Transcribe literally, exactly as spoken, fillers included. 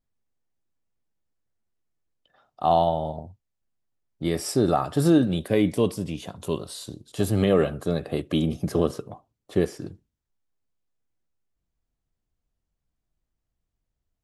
哦，也是啦，就是你可以做自己想做的事，就是没有人真的可以逼你做什么，确实。